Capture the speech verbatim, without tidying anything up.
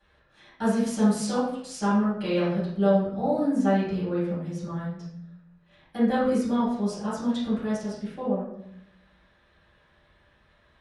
as if some soft summer gale had blown all anxiety away from his mind. And though his mouth was as much compressed as before,